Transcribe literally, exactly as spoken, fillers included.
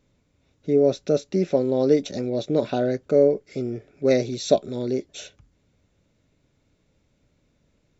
he was thirsty for knowledge and was not hierarchical in where he sought knowledge